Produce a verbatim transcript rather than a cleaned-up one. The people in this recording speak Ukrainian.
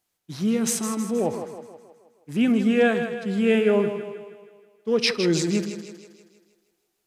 є сам Бог. Він є тією точкою, звідки